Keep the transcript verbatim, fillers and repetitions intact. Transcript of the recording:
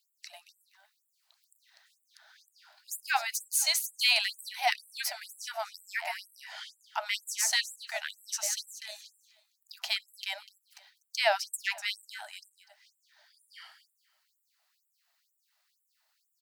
længere. Så kommer vi til den sidste del af det her øvelse, hvor man snakker og man selv begynder at interessere sig i kendt igen. Det er også en træk væk i det.